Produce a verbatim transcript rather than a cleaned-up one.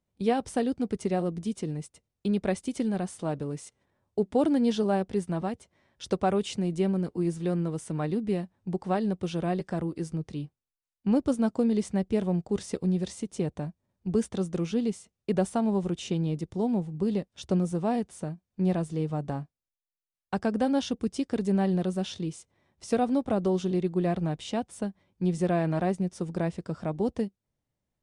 Я абсолютно потеряла бдительность и непростительно расслабилась, упорно не желая признавать, что порочные демоны уязвленного самолюбия буквально пожирали кору изнутри. Мы познакомились на первом курсе университета, быстро сдружились и до самого вручения дипломов были, что называется, не разлей вода. А когда наши пути кардинально разошлись, все равно продолжили регулярно общаться, невзирая на разницу в графиках работы